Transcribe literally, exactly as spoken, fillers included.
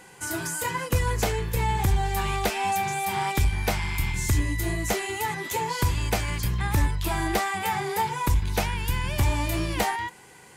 속삭여줄게 시들지 않게